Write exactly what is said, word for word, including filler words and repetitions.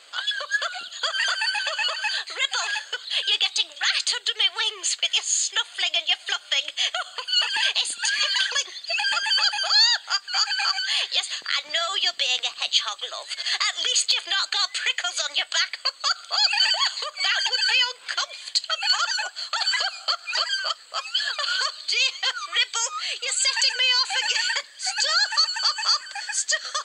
Ribble, you're getting right under my wings with your snuffling and your fluffing. It's tickling. Yes, I know you're being a hedgehog, love. At least you've not got prickles on your back. That would be uncomfortable. Oh, dear, Ribble, you're setting me off again. Stop! Stop!